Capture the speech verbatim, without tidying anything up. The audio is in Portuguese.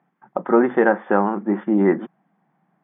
a proliferação desse